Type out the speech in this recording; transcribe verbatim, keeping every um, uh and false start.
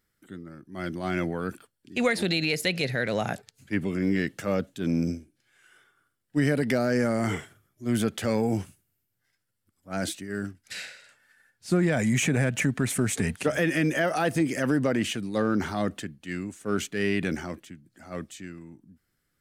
in my line of work. He works with E D S. They get hurt a lot. People can get cut, and we had a guy uh, lose a toe last year. So, yeah, you should have had Troopers first aid. So, and, and I think everybody should learn how to do first aid and how to how to